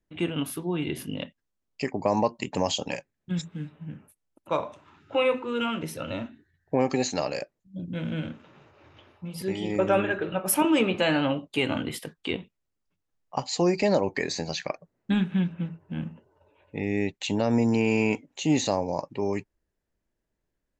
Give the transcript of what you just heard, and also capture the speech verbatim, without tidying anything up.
いけるのすごいですね。結構頑張って言ってましたね。うんうんうん。なんか、混浴なんですよね。混浴ですね、あれ。うんうんうん。水着がダメだけど、なんか寒いみたいなの OK なんでしたっけ？あ、そういう系なら OK ですね、確か。うんうんうんうん。えー、ちなみに、ちいさんはどういっ